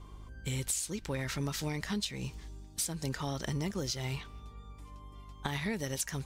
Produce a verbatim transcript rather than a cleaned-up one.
It's sleepwear from a foreign country, something called a negligee. I heard that it's comfortable.